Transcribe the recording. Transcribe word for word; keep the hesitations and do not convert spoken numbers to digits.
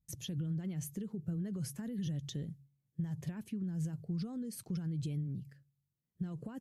Z przeglądania strychu pełnego starych rzeczy natrafił na zakurzony skórzany dziennik. Na okładce